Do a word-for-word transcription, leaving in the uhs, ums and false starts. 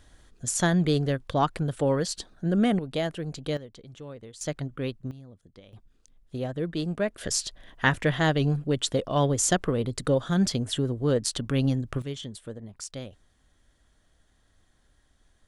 the sun being their clock in the forest, and the men were gathering together to enjoy their second great meal of the day, the other being breakfast, after having which they always separated to go hunting through the woods to bring in the provisions for the next day.